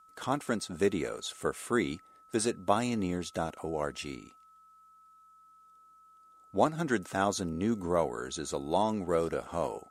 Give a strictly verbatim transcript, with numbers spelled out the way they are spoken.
conference videos for free, visit bioneers dot org. one hundred thousand new growers is a long row to hoe.